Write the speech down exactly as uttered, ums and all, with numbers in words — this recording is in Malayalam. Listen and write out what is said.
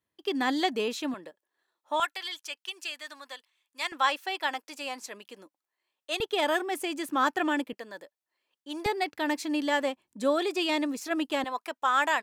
എനിക്ക് നല്ല ദേഷ്യമുണ്ട്! ഹോട്ടലിൽ ചെക്ക് ഇൻ ചെയ്തതു മുതൽ ഞാൻ വൈഫൈ കണക്ട് ചെയ്യാൻ ശ്രമിക്കുന്നു, എനിക്ക് എറർ മെസ്സേജസ് മാത്രമാണ് കിട്ടുന്നത്. ഇന്റർനെറ്റ് കണക്ഷൻ ഇല്ലാതെ ജോലി ചെയ്യാനും വിശ്രമിക്കാനും ഒക്കെ പാടാണ്.